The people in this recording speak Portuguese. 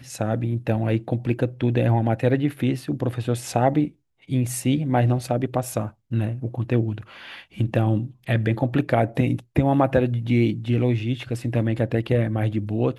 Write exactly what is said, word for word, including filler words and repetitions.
sabe? Então aí complica tudo, é uma matéria difícil, o professor sabe em si, mas não sabe passar, né, o conteúdo. Então é bem complicado. Tem, tem uma matéria de, de, de logística, assim, também, que até que é mais de boa,